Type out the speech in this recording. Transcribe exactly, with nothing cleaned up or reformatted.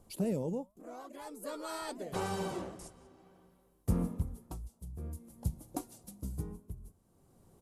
Šta je ovo? Program za mlade!